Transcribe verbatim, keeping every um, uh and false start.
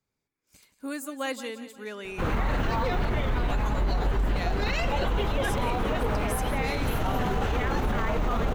Who is the legend, really? Yeah.